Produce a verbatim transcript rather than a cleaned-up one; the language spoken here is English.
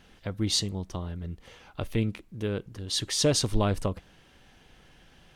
every single time. And I think the the success of Live Talk